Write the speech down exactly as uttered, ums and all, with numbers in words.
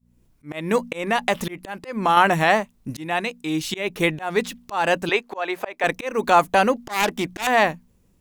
ਮੈਨੂੰ ਇਨ੍ਹਾਂ ਐਥਲੀਟਾਂ 'ਤੇ ਮਾਣ ਹੈ ਜਿਨ੍ਹਾਂ ਨੇ ਏਸ਼ੀਆਈ ਖੇਡਾਂ ਵਿੱਚ ਭਾਰਤ ਲਈ ਕੁਆਲੀਫਾਈ ਕਰਕੇ ਰੁਕਾਵਟਾਂ ਨੂੰ ਪਾਰ ਕੀਤਾ ਹੈ।